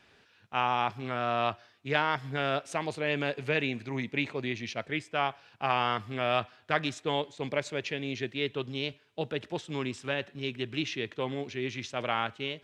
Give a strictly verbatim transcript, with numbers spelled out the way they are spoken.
A ja samozrejme verím v druhý príchod Ježiša Krista a takisto som presvedčený, že tieto dni opäť posunuli svet niekde bližšie k tomu, že Ježiš sa vráti